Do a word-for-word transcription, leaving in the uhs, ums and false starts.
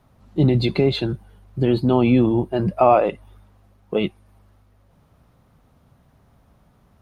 In education, there is no you and I. Wait.